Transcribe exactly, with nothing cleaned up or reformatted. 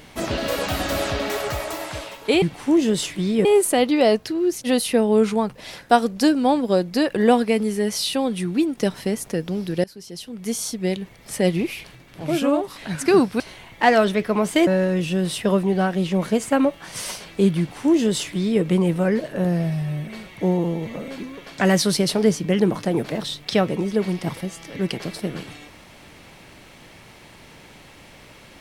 Et du coup, je suis... Et salut à tous, je suis rejointe par deux membres de l'organisation du Winterfest, donc de l'association Décibel. Salut. Bonjour. Est-ce que vous pouvez... Alors, je vais commencer. Euh, je suis revenue dans la région récemment et du coup, je suis bénévole euh, au, à l'association Décibel de Mortagne-au-Perche qui organise le Winterfest le quatorze février.